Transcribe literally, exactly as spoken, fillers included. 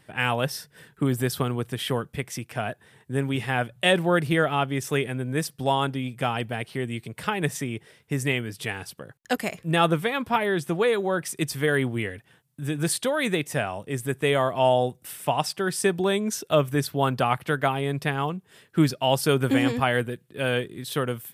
Alice, who is this one with the short pixie cut. And then we have Edward here, obviously, and then this blondie guy back here that you can kind of see, his name is Jasper. Okay. Now, the vampires, the way it works, it's very weird. The, the story they tell is that they are all foster siblings of this one doctor guy in town, who's also the mm-hmm. vampire that uh, sort of